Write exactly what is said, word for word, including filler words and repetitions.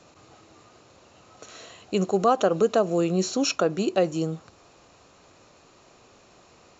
инкубатор бытовой несушка би один